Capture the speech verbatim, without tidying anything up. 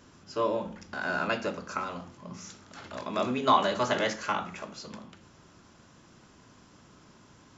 so I like to have a car maybe not because I realise car a bit troublesome